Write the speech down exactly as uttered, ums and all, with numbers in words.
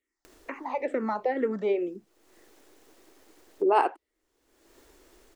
احلى حاجه سمعتها لوداني. لا